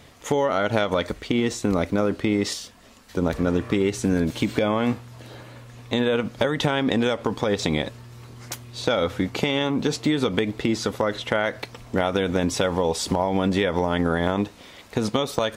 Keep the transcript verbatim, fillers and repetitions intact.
Before I would have like a piece, then like another piece, then like another piece, and then keep going. Ended up, every time ended up replacing it. So if you can, just use a big piece of flex track rather than several small ones you have lying around, because most likely